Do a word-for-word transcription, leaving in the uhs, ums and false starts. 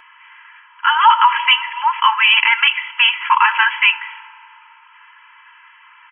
A lot of things move away and make space for other things.